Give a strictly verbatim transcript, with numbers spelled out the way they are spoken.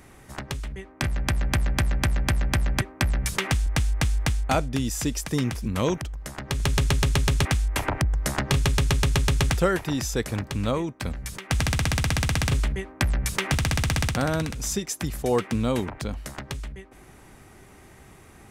At the sixteenth note, thirty-second note, and sixty-fourth note.